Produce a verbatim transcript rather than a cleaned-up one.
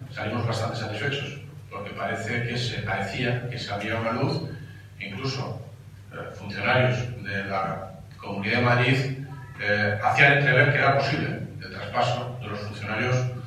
Salimos bastante satisfechos, porque parece que se parecía que se abría una luz, incluso eh, funcionarios de la Comunidad de Madrid eh, hacían entrever que era posible el traspaso de los funcionarios